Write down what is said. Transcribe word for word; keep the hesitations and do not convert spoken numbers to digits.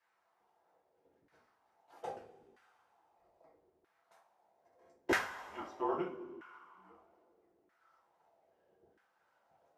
Get started.